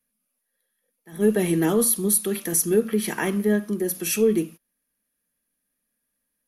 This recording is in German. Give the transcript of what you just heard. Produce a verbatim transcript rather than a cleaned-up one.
Darüber hinaus muss durch das mögliche Einwirken des Beschuldigten